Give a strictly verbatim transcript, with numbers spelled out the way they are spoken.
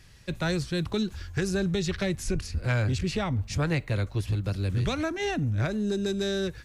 تعيص في الكل هز الباجي قايد السبسي. آه. مش باش يعمل. ايش معناها كراكوس في البرلمان؟ البرلمان هل